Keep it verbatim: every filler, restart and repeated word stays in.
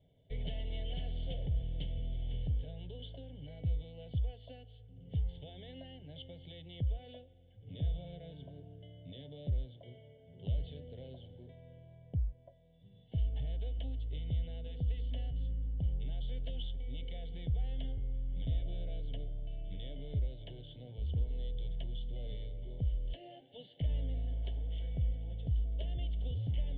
Когда не нашел там бустер, надо было спасаться. Вспоминай наш последний полет. Небо разбуд, небо разбуд, плачет разбуд. Это путь, и не надо стесняться. Наши души не каждый поймет. Мне бы разбуд, мне бы разбуд, снова вспомнить тот вкус твоих губ. Ты отпускай меня, хуже не будет, память кусками.